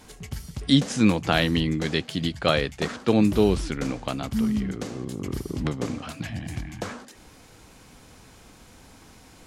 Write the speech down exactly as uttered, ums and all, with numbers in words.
いつのタイミングで切り替えて布団どうするのかなという部分がね、